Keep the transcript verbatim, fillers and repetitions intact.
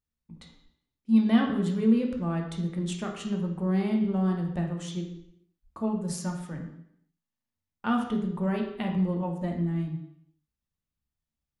The amount was really applied to the construction of a grand line of battleship called the Suffren, after the great admiral of that name.